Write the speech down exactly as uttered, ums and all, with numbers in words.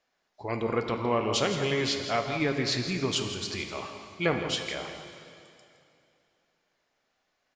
Cuando retornó a Los Ángeles, había decidido su destino: la música.